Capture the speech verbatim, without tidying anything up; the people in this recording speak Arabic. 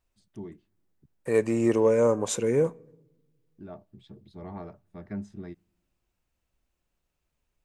ستوي. هي دي رواية مصرية؟ لا مش بصراحة، لا، فكنسل.